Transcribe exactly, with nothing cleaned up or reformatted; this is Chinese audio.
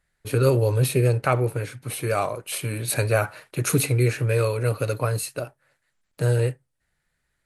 我觉得我们学院大部分是不需要去参加，就出勤率是没有任何的关系的。但